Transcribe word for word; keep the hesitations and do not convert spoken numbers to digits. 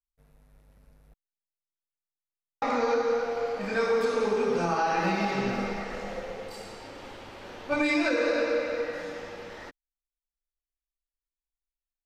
ഇതിനെക്കുറിച്ചുള്ള ഒരു ധാരണയില്ല. അപ്പൊ നിങ്ങൾ